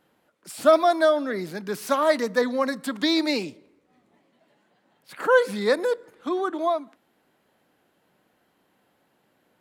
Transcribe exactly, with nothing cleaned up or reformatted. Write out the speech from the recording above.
some unknown reason, decided they wanted to be me. It's crazy, isn't it? Who would want